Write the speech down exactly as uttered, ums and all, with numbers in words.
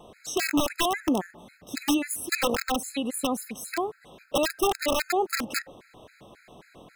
Sur moderne, qui est aussi la section, et qui est